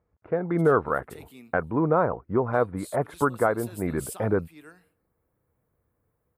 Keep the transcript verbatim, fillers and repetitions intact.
can be nerve-wracking. At Blue Nile, you'll have the expert guidance needed and a